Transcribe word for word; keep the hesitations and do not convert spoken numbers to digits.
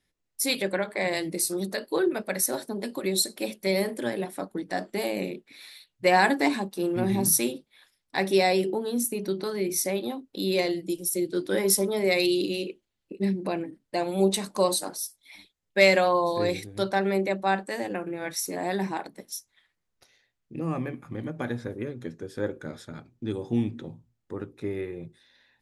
Sí, yo creo que el diseño está cool. Me parece bastante curioso que esté dentro de la Facultad de, de Artes. Aquí no es Ujú. así. Aquí hay un instituto de diseño y el di- instituto de diseño de ahí, eh, bueno, dan muchas cosas, pero Sí, es sí. totalmente aparte de la Universidad de las Artes. No, a mí, a mí me parece bien que esté cerca, o sea, digo junto, porque